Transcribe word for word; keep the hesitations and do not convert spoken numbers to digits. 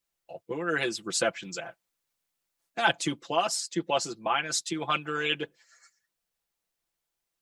What are his receptions at? Ah, two plus. Two plus is minus two hundred.